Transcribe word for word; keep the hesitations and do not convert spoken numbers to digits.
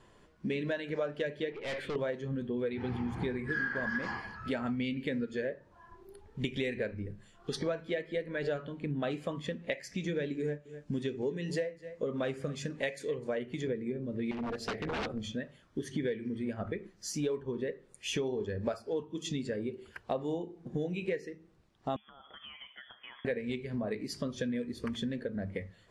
Main में आने के बाद क्या किया कि एक्स और वाई जो हमने दो वेरिएबल्स यूज किए थे उनको हमने यहाँ मेन के अंदर जो है डिक्लेयर कर दिया। उसके बाद क्या किया कि मैं चाहता हूं कि माई फंक्शन x की जो वैल्यू है मुझे वो मिल जाए और माई फंक्शन x और y की जो वैल्यू है, मतलब ये मेरा सेकंड वाला फंक्शन है, उसकी वैल्यू मुझे यहाँ पे सी आउट हो जाए, शो हो जाए, बस और कुछ नहीं चाहिए। अब वो होंगी कैसे, हम करेंगे कि हमारे इस फंक्शन ने और इस फंक्शन ने करना क्या है।